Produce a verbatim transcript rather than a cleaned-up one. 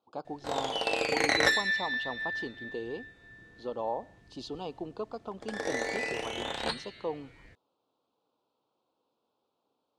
các quốc gia, một yếu tố quan trọng trong phát triển kinh tế. Do đó, chỉ số này cung cấp các thông tin cần thiết để hoạch định chính sách công